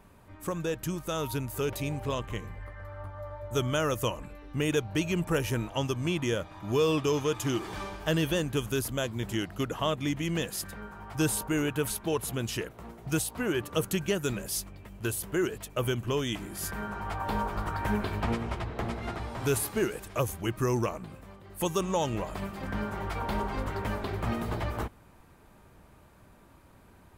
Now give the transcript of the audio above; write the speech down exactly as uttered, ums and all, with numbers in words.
From their two thousand thirteen clocking, the marathon made a big impression on the media world over too. An event of this magnitude could hardly be missed. The spirit of sportsmanship, the spirit of togetherness, the spirit of employees. The spirit of Wipro Run, for the long run.